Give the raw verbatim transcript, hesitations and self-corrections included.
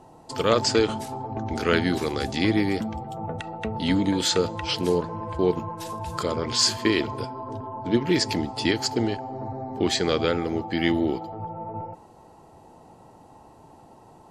В иллюстрациях гравюра на дереве Юлиуса Шнор фон Карлсфельда с библейскими текстами по синодальному переводу.